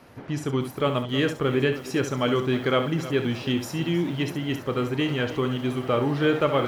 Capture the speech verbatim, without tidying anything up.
Предписывают странам ЕС проверять все самолеты и корабли, следующие в Сирию, если есть подозрение, что они везут оружие, товары